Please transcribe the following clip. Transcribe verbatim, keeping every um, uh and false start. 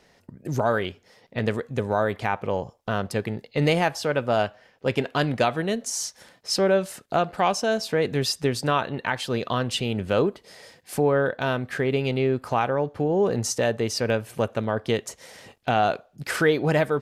Rari and the the Rari Capital um, token, and they have sort of a like an ungovernance sort of uh, process, right? There's there's not an actually on-chain vote for um, creating a new collateral pool. Instead, they sort of let the market uh, create whatever